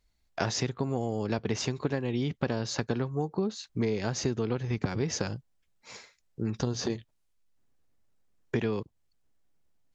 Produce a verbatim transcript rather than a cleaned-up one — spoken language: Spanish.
Hacer como la presión con la nariz para sacar los mocos me hace dolores de cabeza. Entonces, pero